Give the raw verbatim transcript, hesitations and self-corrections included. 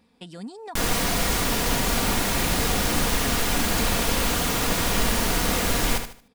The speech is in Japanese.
よにんの